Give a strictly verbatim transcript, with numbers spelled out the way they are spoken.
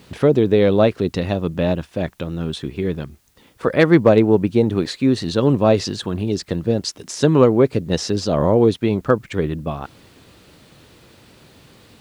Further, they are likely to have a bad effect on those who hear them. For everybody will begin to excuse his own vices when he is convinced that similar wickednesses are always being perpetrated by